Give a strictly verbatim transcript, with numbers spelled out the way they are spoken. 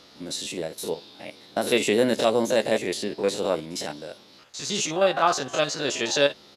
我们持续来做，哎，那所以学生的交通在开学是不会受到影响的。仔细询问搭乘专车的学生，